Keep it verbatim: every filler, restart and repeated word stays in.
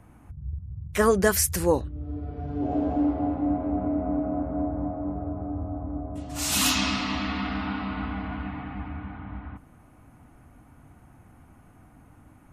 Колдовство.